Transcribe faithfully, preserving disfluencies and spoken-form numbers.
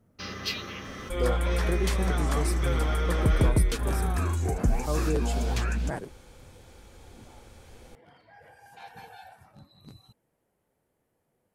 The tradition teaches me how to cross the desert, how the ancient married.